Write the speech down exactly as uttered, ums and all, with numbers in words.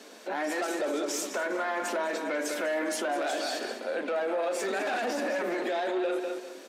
Stuntman stunt slash best friend slash, slash uh, driver slash every guy who does